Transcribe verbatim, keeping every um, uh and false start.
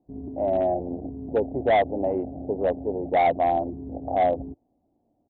and the two thousand eight physical activity guidelines have